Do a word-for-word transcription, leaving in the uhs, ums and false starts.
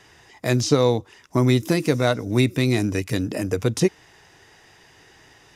And so when we think about weeping and the, and the particular